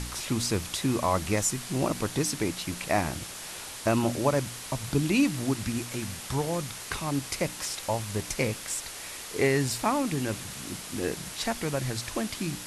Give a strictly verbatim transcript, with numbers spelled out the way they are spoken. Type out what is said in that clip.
exclusive to our guests. If you want to participate, you can. Um, what I, I believe would be a broad context of the text is found in a, a chapter that has twenty